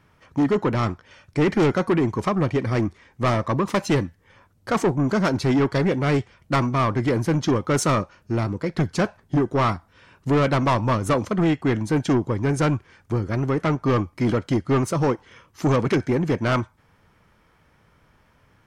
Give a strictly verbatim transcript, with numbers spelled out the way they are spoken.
nghị quyết của Đảng, kế thừa các quy định của pháp luật hiện hành và có bước phát triển, khắc phục các hạn chế yếu kém hiện nay, đảm bảo thực hiện dân chủ ở cơ sở là một cách thực chất, hiệu quả, vừa đảm bảo mở rộng phát huy quyền dân chủ của nhân dân, vừa gắn với tăng cường kỷ luật kỷ cương xã hội, phù hợp với thực tiễn Việt Nam.